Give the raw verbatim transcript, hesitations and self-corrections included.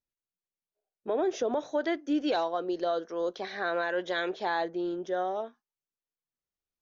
مامان شما خودت دیدی آقا میلاد رو که همه رو جمع کردی اینجا؟